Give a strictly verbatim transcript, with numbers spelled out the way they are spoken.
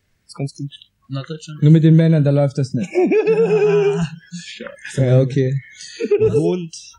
ist ganz gut. Nur mit den Männern, da läuft das nicht. Ja, okay. Wohnt